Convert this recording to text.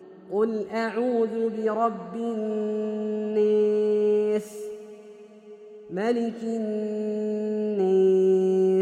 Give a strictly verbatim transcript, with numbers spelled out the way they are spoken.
قل أعوذ برب الناس ملك الناس